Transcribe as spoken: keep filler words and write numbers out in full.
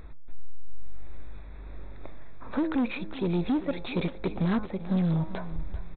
Выключить телевизор через пятнадцать минут.